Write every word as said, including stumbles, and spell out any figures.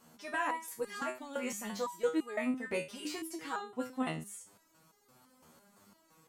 Your bags with high-quality essentials you'll be wearing for vacations to come with Quince.